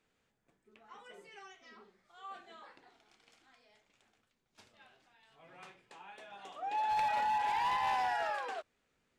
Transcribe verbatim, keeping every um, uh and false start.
I want to sit on it now. Oh, no. Not yet. All right, Kyle.